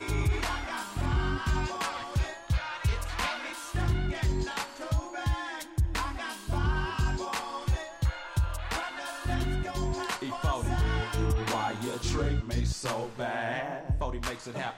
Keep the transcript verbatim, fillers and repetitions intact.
Why your trick me so bad? forty makes it happen.